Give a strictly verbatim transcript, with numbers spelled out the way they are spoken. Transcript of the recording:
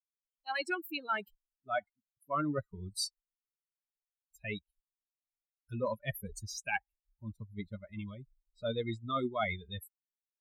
And I don't feel like... Like, vinyl records take a lot of effort to stack on top of each other anyway. So there is no way that they're